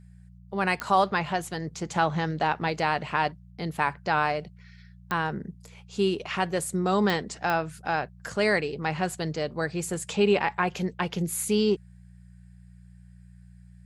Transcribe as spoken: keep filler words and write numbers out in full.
when I called my husband to tell him that my dad had in fact died, um, he had this moment of uh, clarity, my husband did, where he says, Katie, I, I can, I can see